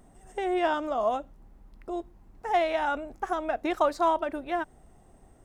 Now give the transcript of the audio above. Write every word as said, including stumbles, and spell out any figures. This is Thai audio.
พยายามเหรอกูพยายามทำแบบที่เขาชอบมาทุกอย่าง